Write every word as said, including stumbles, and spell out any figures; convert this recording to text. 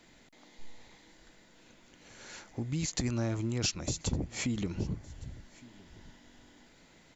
убийственная внешность фильм